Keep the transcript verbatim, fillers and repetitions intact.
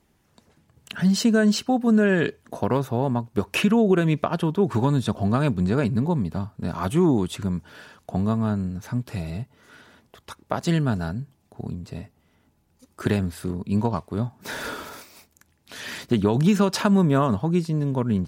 한 시간 십오 분을 걸어서 막 몇 킬로그램이 빠져도 그거는 진짜 건강에 문제가 있는 겁니다. 네, 아주 지금 건강한 상태에 또 딱 빠질 만한 그 이제 그램 수인 것 같고요. 이제 여기서 참으면 허기지는 거를 이제